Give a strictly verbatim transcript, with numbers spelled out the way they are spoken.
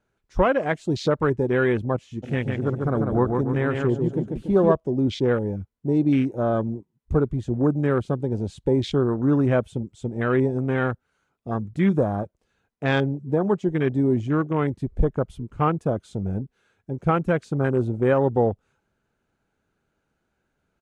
try to actually separate that area as much as you can, because you're going to kind of work in there. So if you can peel up the loose area, maybe um, put a piece of wood in there or something as a spacer to really have some, some area in there, um, do that. And then what you're going to do is you're going to pick up some contact cement, and contact cement is available